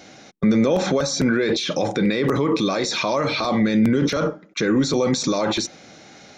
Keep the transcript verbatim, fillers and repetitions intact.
On the northwestern ridge of the neighborhood lies Har HaMenuchot, Jerusalem's largest city.